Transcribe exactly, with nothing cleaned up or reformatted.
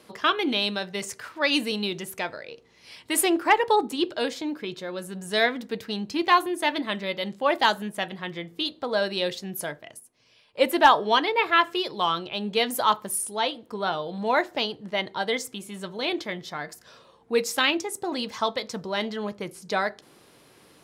common name of this crazy new discovery. This incredible deep ocean creature was observed between two thousand seven hundred and four thousand seven hundred feet below the ocean surface. It's about one and a half feet long and gives off a slight glow, more faint than other species of lantern sharks, which scientists believe help it to blend in with its dark